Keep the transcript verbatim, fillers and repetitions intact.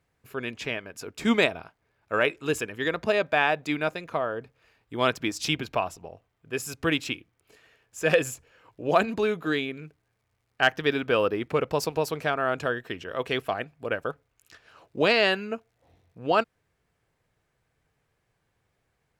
for an enchantment. So two mana. All right. Listen, if you're going to play a bad do nothing card, you want it to be as cheap as possible. This is pretty cheap. It says one blue green activated ability. Put a plus one plus one counter on target creature. Okay, fine. Whatever. When one